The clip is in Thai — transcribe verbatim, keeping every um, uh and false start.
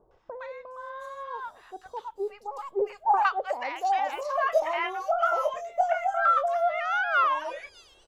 แปลงมากกระทบวิบวับวิบวับกระแสแดดแดด